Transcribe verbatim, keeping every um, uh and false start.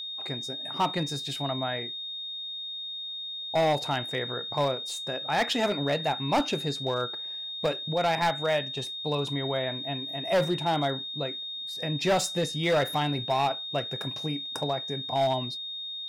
Hopkins. Hopkins is just one of my all-time favorite poets that I actually haven't read that much of his work, but what I have read just blows me away. And, and, and every time I like, and just this year I finally bought like the complete collected poems